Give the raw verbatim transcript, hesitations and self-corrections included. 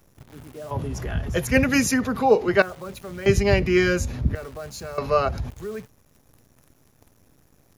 we can get all these guys. It's going to be super cool. We got a bunch of amazing ideas. We got a bunch of uh, really